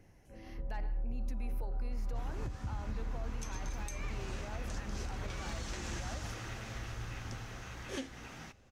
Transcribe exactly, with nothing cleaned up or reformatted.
that need to be focused on. Um, they're called the high priority areas and the other priority areas.